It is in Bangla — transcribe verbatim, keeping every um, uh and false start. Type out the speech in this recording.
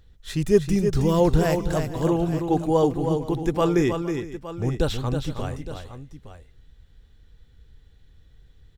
শীতের দিন ধোয়া ওঠা এক কাপ গরম কোকোয়া উপভোগ করতে পারলে মনটা শান্তি পায়।